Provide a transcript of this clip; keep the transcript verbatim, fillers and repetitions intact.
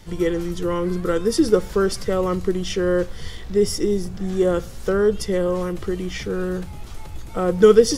be getting these wrongs, but uh, this is the first tail, I'm pretty sure. This is the uh, third tail, I'm pretty sure. Uh, no, this is